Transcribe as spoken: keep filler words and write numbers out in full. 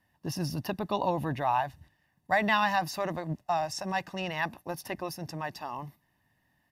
This is a typical overdrive. Right now I have sort of a, a semi-clean amp. Let's take a listen to my tone.